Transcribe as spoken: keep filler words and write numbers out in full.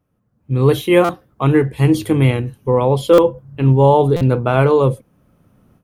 Militia under Penn's command were also involved in the Battle of